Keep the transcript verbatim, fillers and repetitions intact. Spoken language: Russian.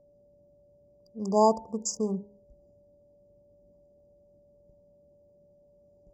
да отключи